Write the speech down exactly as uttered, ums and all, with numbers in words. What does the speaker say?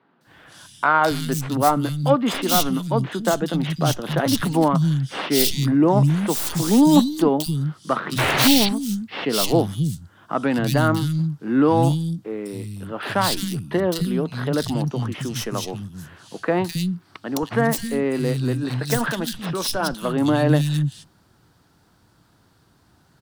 אז בצורה מאוד ישירה ומאוד פשוטה בית המשפט רשאי לקבוע שלא סופרים אותו בחישוב של הרוב. הבן אדם לא אה, רשאי יותר להיות חלק מאותו חישוב של הרוב. אוקיי? אני רוצה אה, ל- ל- לסכם לכם את שלושת הדברים האלה